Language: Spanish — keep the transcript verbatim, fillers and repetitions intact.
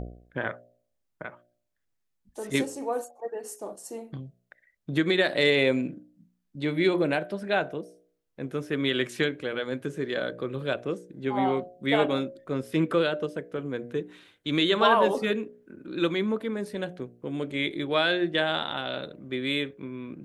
Claro, claro. Entonces, Sí. igual sé de esto, sí. Mm. Yo mira, em, yo vivo con hartos gatos, entonces mi elección claramente sería con los gatos. Yo Ah, vivo, vivo claro. con, con cinco gatos actualmente y me llama la Wow. atención lo mismo que mencionas tú, como que igual ya a vivir mm,